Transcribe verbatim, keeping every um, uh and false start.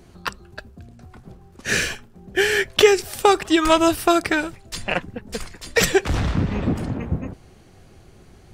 Get fucked, you motherfucker!